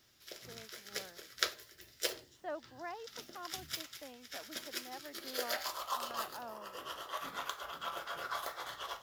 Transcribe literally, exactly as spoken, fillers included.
His word. So grace accomplishes things that we could never do on our own.